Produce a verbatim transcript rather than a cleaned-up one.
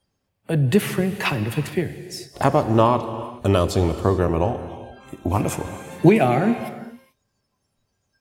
a different kind of experience. How about not announcing the program at all? Wonderful. We are